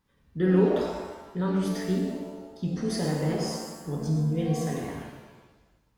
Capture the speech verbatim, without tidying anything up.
De l'autre, l'industrie qui pousse à la baisse pour diminuer les salaires.